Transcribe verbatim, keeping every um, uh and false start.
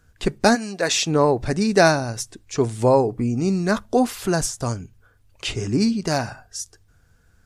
که بندش ناپدید است چو وابینی، نه قفل است آن کلید است.